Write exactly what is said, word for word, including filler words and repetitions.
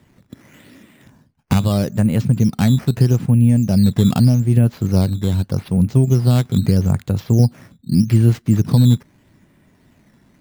Aber dann erst mit dem einen zu telefonieren, dann mit dem anderen wieder zu sagen, der hat das so und so gesagt und der sagt das so, dieses, diese Kommunikation